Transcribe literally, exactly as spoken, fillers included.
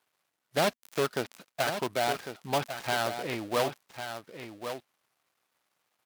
That circus acrobat must have a wealth have a wealth